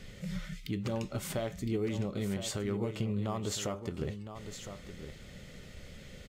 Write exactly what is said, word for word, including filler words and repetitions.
you don't affect the original image, so you're working non-destructively.